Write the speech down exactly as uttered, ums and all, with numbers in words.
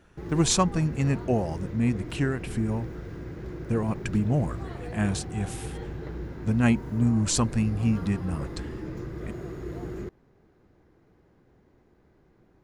There was something in it all that made the curate feel there ought to be more, as if the knight knew something he did not.